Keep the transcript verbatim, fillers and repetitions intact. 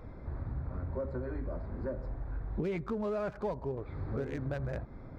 Coats avevi basta, esatto. Oui, come da las cocos, per me.